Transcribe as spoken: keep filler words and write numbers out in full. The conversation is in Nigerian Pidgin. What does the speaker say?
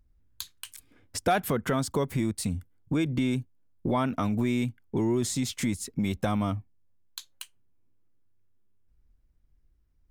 Start for Transcorp Hilton, wey dey one Angwe Orosi Street, Maitama.